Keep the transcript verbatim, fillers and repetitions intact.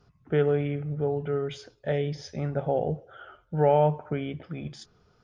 Billy Wilder's ace in the hole, Raw Greed leads.